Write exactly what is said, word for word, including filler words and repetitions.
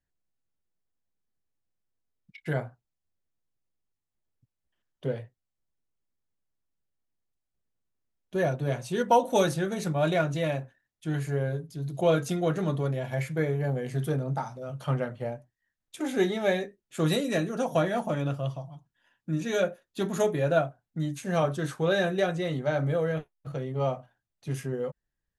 是啊，对。对呀，对呀，其实包括其实为什么《亮剑》就是就过经过这么多年还是被认为是最能打的抗战片，就是因为首先一点就是它还原还原的很好啊。你这个就不说别的，你至少就除了《亮剑》以外，没有任何一个。